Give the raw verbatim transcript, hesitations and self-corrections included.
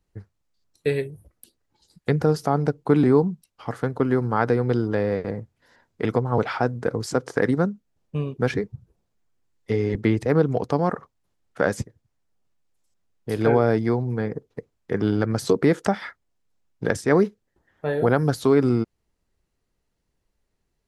ايه. انت يا اسطى عندك كل يوم، حرفيا كل يوم ما عدا يوم ال- الجمعة والحد او السبت تقريبا. مم. ماشي. إيه بيتعمل مؤتمر في آسيا، اللي هو حلو. يوم ال- لما السوق بيفتح الآسيوي، ايوه. ولما السوق